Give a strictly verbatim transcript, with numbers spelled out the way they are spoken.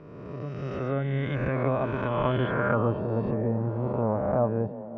innego, aby